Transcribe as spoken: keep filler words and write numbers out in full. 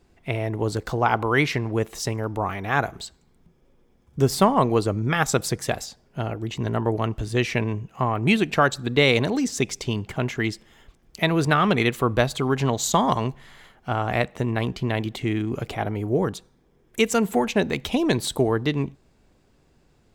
and was a collaboration with singer Bryan Adams. The song was a massive success, uh, reaching the number one position on music charts of the day in at least sixteen countries, and it was nominated for Best Original Song uh, at the nineteen ninety-two Academy Awards. It's unfortunate that Cayman's score didn't